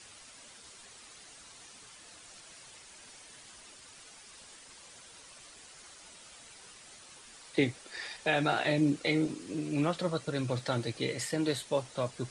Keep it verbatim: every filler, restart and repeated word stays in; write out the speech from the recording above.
Sì, eh, ma è, è un altro fattore importante che essendo esposto a più